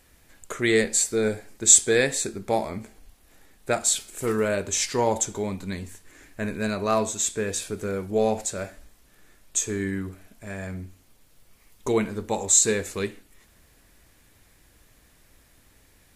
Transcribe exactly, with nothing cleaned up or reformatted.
creates the, the space at the bottom. That's for uh, the straw to go underneath, and it then allows the space for the water to um, go into the bottle safely.